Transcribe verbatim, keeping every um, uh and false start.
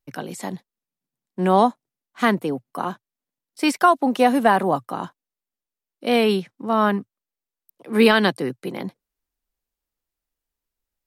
poikalisän. No, hän tiukkaa. Siis kaupunkia hyvää ruokaa. Ei, vaan Rihanna-tyyppinen.